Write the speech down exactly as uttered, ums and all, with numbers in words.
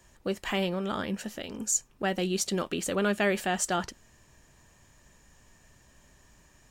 with paying online for things where they used to not be. So when I very first started,